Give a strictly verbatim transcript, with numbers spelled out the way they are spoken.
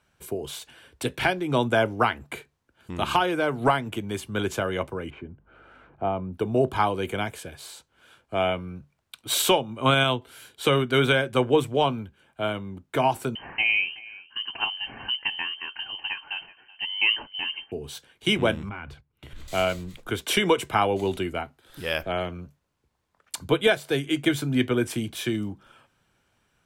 force, depending on their rank. Hmm. The higher their rank in this military operation, um, the more power they can access. Um, some, well, so there was a there was one um, Garthan force. He hmm. went mad because um, too much power will do that. Yeah. Um, but yes, they it gives them the ability to